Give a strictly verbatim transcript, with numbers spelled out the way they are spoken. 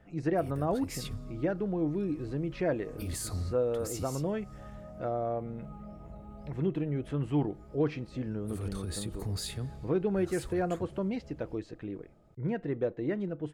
изрядно научен. Я думаю, вы замечали за, за мной э, внутреннюю цензуру, очень сильную внутреннюю цензуру. Вы думаете, что я на пустом месте такой сыкливый? Нет, ребята, я не на пустом